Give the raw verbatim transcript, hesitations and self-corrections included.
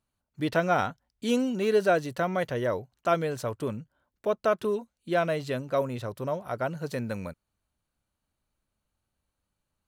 बिथाङा इं नैरोजा जिथाम माइथायाव तामिल सावथुन पट्टाथु यानाईजों गावनि सावथुनआव आगान होजेनदोंमोन।